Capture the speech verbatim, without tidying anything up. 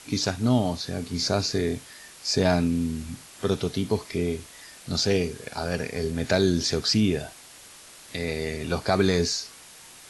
quizás no, o sea, quizás eh, sean prototipos que, no sé, a ver, el metal se oxida, eh, los cables